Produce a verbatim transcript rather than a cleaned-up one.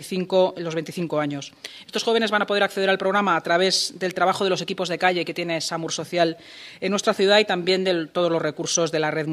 los veinticinco años. Estos jóvenes van a poder acceder al programa a través del trabajo de los equipos de calle que tiene SAMUR Social en nuestra ciudad y también de todos los recursos de la red